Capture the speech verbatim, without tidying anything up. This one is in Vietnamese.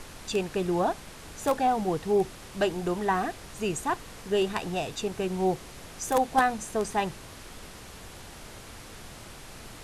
trên cây lúa, sâu keo mùa thu, bệnh đốm lá, rỉ sắt gây hại nhẹ trên cây ngô, sâu khoang, sâu xanh.